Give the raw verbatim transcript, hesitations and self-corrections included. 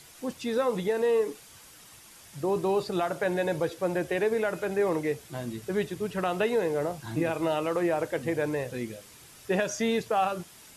कुछ चीज़ां हुंदियां ने दो दोस्त लड़ पैंदे ने बचपन दे, तेरे भी लड़ पैंदे होणगे ते विच तू छड़ांदा ही होएगा ना यार ना लड़ो यार इकट्ठे रहने सही गल ते अस्सी साल